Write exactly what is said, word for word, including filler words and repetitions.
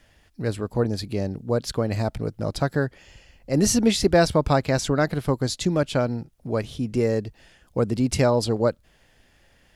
as we're recording this again, what's going to happen with Mel Tucker. And this is a Michigan State basketball podcast, so we're not going to focus too much on what he did or the details or what